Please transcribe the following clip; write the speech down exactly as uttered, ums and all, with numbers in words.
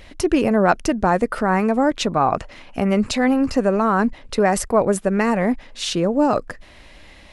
to be interrupted by the crying of Archibald, and then turning to the lawn to ask what was the matter, she awoke.